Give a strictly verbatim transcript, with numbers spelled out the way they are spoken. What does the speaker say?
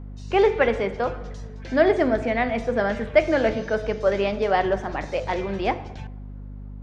¿Qué les parece esto? ¿No les emocionan estos avances tecnológicos que podrían llevarlos a Marte algún día?